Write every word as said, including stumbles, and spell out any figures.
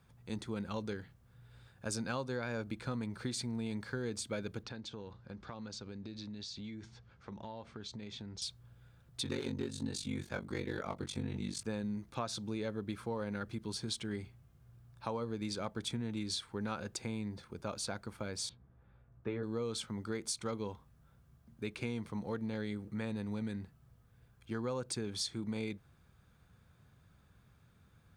into an elder. As an elder, I have become increasingly encouraged by the potential and promise of Indigenous youth from all First Nations. Today, Indigenous youth have greater opportunities than possibly ever before in our people's history. However, these opportunities were not attained without sacrifice. They arose from great struggle. They came from ordinary men and women, your relatives who made